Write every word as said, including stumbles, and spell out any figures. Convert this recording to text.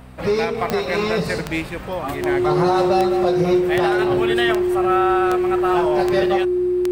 Napakagandang serbisyo po ang ginagawa. Kailangan huli na yung para mga tao.